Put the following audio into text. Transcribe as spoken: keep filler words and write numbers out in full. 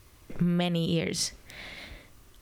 many years.